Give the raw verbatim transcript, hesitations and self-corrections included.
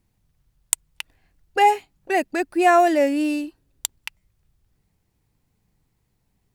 Kpe kple kpekuiawo le ɣi.